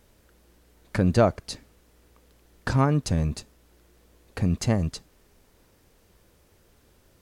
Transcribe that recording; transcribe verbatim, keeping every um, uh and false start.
conduct, content, content.